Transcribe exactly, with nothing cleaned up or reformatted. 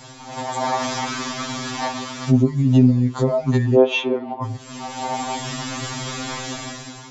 Выведи на экран горящий огонь.